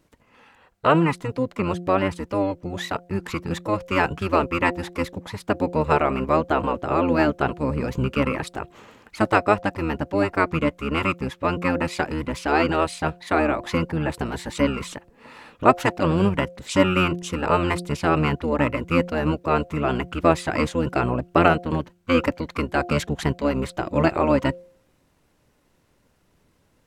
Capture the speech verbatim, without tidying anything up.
Amnestyn tutkimus paljasti toukokuussa yksityiskohtia Kivan pidätyskeskuksesta Boko Haramin valtaamalta alueelta Pohjois-Nigeriasta. sata kaksikymmentä poikaa pidettiin erityisvankeudessa yhdessä ainoassa sairauksien kyllästämässä sellissä. Lapset on unohdettu selliin, sillä Amnestyn saamien tuoreiden tietojen mukaan tilanne Kivassa ei suinkaan ole parantunut, eikä tutkintaa keskuksen toimista ole aloitettu.